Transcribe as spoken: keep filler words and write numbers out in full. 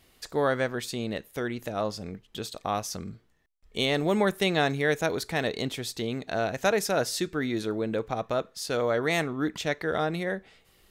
score I've ever seen at thirty thousand. Just awesome. And one more thing on here I thought was kind of interesting. Uh, I thought I saw a super user window pop up, so I ran root checker on here.